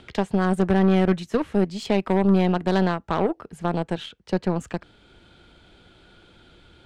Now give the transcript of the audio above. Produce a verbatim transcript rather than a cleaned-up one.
Czas na zebranie rodziców. Dzisiaj koło mnie Magdalena Pałuk, zwana też ciocią z kak...